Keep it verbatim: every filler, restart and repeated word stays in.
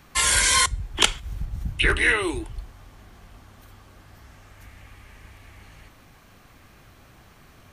Pew pew!